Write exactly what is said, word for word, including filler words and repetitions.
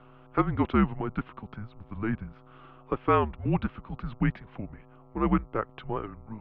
Having got over my difficulties with the ladies, I found more difficulties waiting for me when I went back to my own room.